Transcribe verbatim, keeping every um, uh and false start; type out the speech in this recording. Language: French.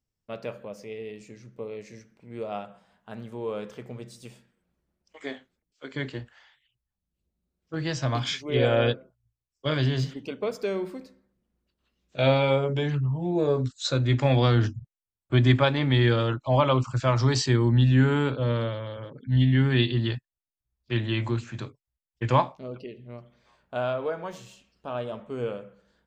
amateur, quoi. C'est, je joue pas, je joue plus à un niveau euh, très compétitif. Ok, ok, ok. Ok, ça Et tu marche. jouais, Et euh, euh, ouais, vas-y, tu vas-y. jouais quel poste euh, au foot? Euh, ben, je joue, euh, ça dépend en vrai, je peux dépanner, mais euh, en vrai, là où je préfère jouer, c'est au milieu, euh, milieu et ailier. Ailier gauche plutôt. Et toi? Ah, ok, je vois. Euh, ouais, moi, je- pareil, un peu.